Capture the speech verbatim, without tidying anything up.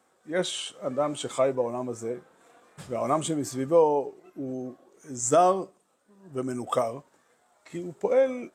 יש אדם שחי בעולם הזה, והעולם שמסביבו הוא זר ומנוכר, כי הוא פועל